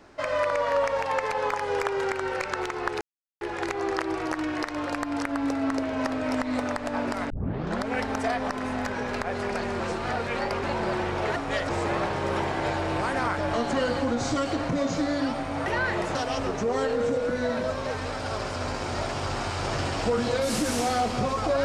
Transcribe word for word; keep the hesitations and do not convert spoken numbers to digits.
Okay, for the second push-in, the drivers will be for the engine lab pump.